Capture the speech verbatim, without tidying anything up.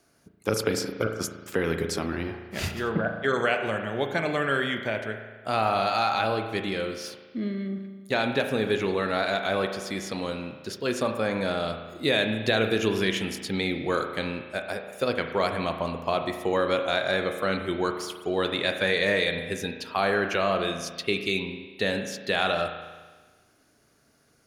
That's basic. That's a fairly good summary. Yeah, you're a rat, you're a rat learner. What kind of learner are you, Patrick? Uh, I, I like videos. Mm. Yeah, I'm definitely a visual learner. I, I like to see someone display something. Uh, yeah, and data visualizations to me work. And I, I feel like I've brought him up on the pod before, but I, I have a friend who works for the F A A, and his entire job is taking dense data